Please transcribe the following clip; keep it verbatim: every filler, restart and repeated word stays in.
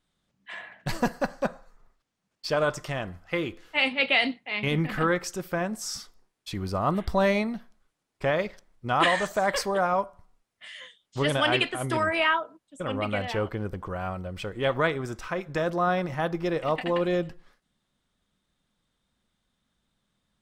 Shout out to Ken. Hey. Hey, hey Ken. Hey. In Kurik's defense, she was on the plane. Okay? Not all the facts were out. We're Just gonna, wanted to get the I, story gonna, out. Just I'm going to run that joke out. into the ground, I'm sure. Yeah, right. It was a tight deadline. Had to get it uploaded.